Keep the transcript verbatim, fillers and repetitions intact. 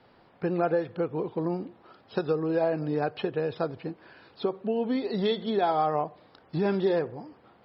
ဘင်္ဂလားဒေ့ရှ်ဘက်ကိုအကုန်လုံးဆက်သွယ်လို့ရတဲ့နေရာဖြစ်တယ်စသဖြင့်ဆိုတော့ပိုပြီးအရေးကြီးတာကတော့ရမ်းပြဲပေါ့